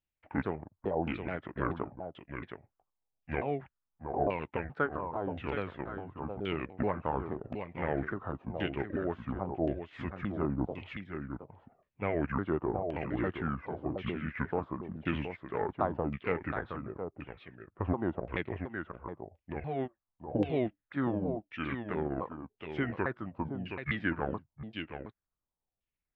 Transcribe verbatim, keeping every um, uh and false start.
那种表演那种那种那种那种，然后呃等在等待久的时候，就是突然发现，那我就开始变得我喜欢做实际的一个东西的一个东西。那我就觉得，那我再去说，我继续去抓手机，就是呃待在一个地方上面，地方上面，但是没有想太多，没有想太多，然后然后就觉得现在真正理解到理解到